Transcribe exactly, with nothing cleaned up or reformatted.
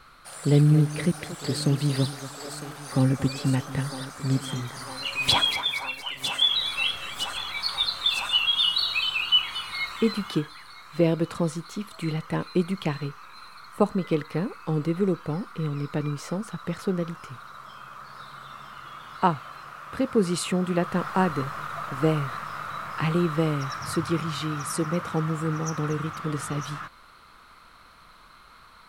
La nuit crépite son vivant, quand le petit matin médine. Viens, viens, viens, viens. Éduquer, verbe transitif du latin educare. Former quelqu'un en développant et en épanouissant sa personnalité. A. Préposition du latin ad, vers. Aller vers, se diriger, se mettre en mouvement dans le rythme de sa vie.